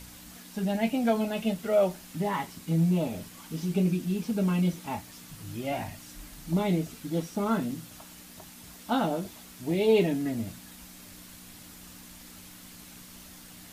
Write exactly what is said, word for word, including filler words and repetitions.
So then I can go and I can throw that in there. This is going to be e to the minus x. Yes. Minus the sine of, wait a minute.